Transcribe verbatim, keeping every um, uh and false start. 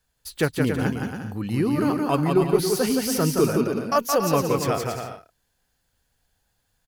चटनीमा गुलियो र अमिलोको सही सन्तुलन अचम्मको छ।